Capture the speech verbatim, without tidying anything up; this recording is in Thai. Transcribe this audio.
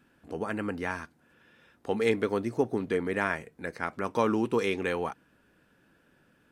ผมว่าอันนั้นมันยากผมเองเป็นคนที่ควบคุมตัวเองไม่ได้นะครับแล้วก็รู้ตัวเองเร็วอ่ะ